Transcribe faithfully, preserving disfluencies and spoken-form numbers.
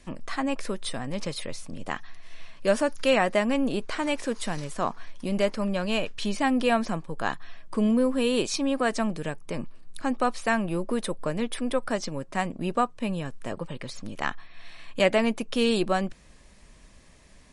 탄핵소추안을 제출했습니다. 여섯 개 야당은 이 탄핵소추안에서 윤 대통령의 비상계엄 선포가 국무회의 심의과정 누락 등 헌법상 요구 조건을 충족하지 못한 위법 행위였다고 밝혔습니다. 야당은 특히 이번